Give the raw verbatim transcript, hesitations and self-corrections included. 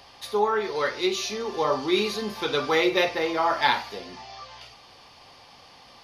story or issue or reason for the way that they are acting.